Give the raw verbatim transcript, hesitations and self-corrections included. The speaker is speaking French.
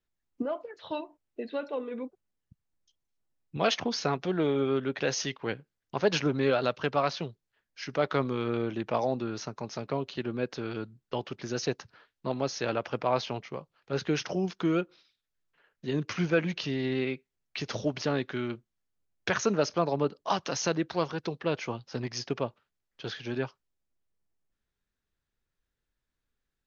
Non, pas trop. Et toi, t'en mets beaucoup? Moi, je trouve que c'est un peu le, le classique, ouais. En fait, je le mets à la préparation. Je suis pas comme euh, les parents de cinquante-cinq ans qui le mettent euh, dans toutes les assiettes. Non, moi, c'est à la préparation, tu vois. Parce que je trouve que il y a une plus-value qui est, qui est trop bien et que personne va se plaindre en mode «Ah, t'as salé poivré ton plat», tu vois. Ça n'existe pas. Tu vois ce que je veux dire?